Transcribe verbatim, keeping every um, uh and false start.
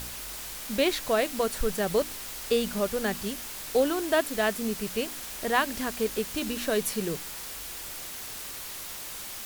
বেশ কয়েক বছর যাবৎ এই ঘটনাটি ওলন্দাজ রাজনীতিতে রাখঢাকের একটি বিষয় ছিল।